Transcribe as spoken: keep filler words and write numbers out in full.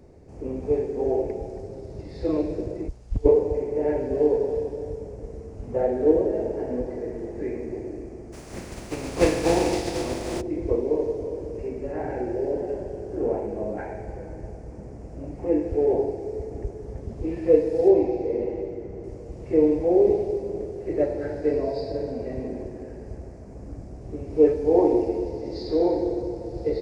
in quel luogo ci sono tutti coloro che da allora, da allora hanno creduto in lui. In quel luogo ci sono tutti coloro che da allora lo hanno amato. In quel voi, il quel voi che è, che è un voi che da parte nostra non è nulla. In quel voi che è solo, è